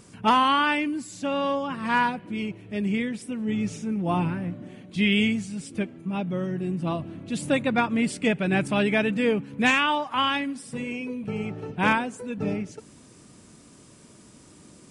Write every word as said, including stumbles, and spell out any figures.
I'm so happy, and here's the reason why. Jesus took my burdens all. Just think about me skipping. That's all you got to do. Now I'm singing as the days